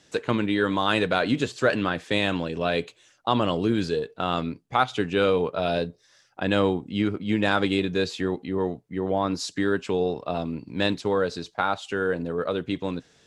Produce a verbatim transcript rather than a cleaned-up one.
that come into your mind about, you just threatened my family, like I'm going to lose it. Um, Pastor Joe, uh, I know you, you navigated this. You're, you're, you're Juan's spiritual um, mentor as his pastor, and there were other people in the